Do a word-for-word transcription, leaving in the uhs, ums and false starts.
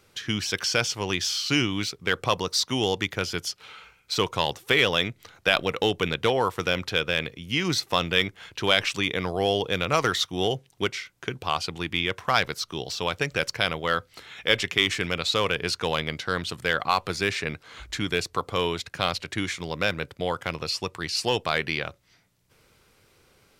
who successfully sues their public school because it's so-called failing, that would open the door for them to then use funding to actually enroll in another school, which could possibly be a private school. So I think that's kind of where Education Minnesota is going in terms of their opposition to this proposed constitutional amendment, more kind of the slippery slope idea.